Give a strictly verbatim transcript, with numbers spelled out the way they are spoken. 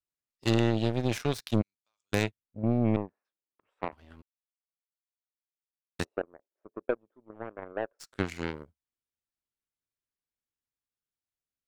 Et il y avait des choses qui me parlaient, mais sans rien. Spécialement. C'était pas du tout de moi dans l'axe que je